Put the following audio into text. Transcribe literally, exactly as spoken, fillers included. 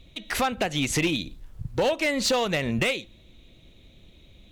ファンタジースリー冒険少年レイ。